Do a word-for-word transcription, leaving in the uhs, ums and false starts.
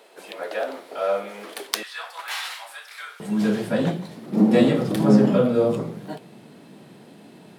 Ok, Macam. Euh, et j'ai entendu dire en fait que vous avez failli gagner votre troisième palme d'or.